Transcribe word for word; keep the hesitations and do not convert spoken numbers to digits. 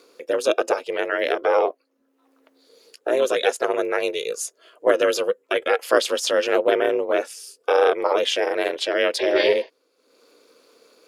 Like, there was a, a documentary about, I think it was, like, S N L in the nineties, where there was, a like, that first resurgence of women with uh, Molly Shannon, Cheri Oteri.